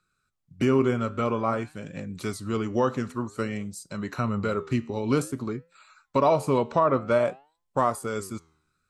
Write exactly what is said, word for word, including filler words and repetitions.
building a better life and, and just really working through things and becoming better people holistically. But also a part of that process is